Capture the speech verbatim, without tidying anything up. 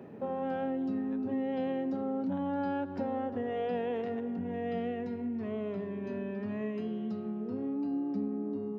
夢の中で